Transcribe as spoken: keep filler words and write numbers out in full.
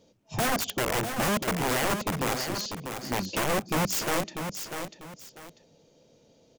First were augmented reality glasses with game insight.